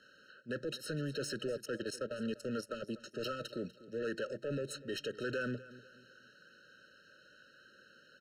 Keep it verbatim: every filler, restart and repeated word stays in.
Nepodceňujte situace, kdy se vám něco nezdá být v pořádku. Volejte o pomoc, běžte k lidem.